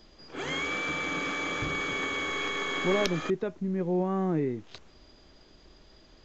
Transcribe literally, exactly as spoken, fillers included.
Voilà, donc l'étape numéro un est